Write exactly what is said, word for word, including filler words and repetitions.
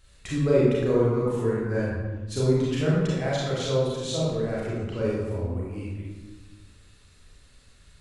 Too late to go and look for him then, so we determined to ask ourselves to supper after the play the following evening.